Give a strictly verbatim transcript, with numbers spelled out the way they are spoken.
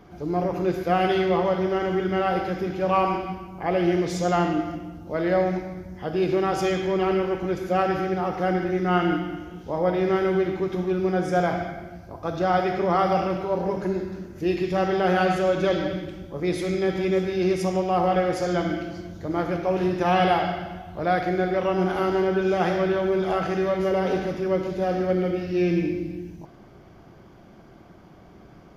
ثم الركن الثاني وهو الإيمان بالملائكة الكرام عليهم السلام. واليوم حديثنا سيكون عن الركن الثالث من أركان الإيمان وهو الإيمان بالكتب المنزلة. وقد جاء ذكر هذا الركن في كتاب الله عز وجل وفي سنة نبيه صلى الله عليه وسلم، كما في قوله تعالى: ولكن البر من آمن بالله واليوم الآخر والملائكة والكتاب والنبيين.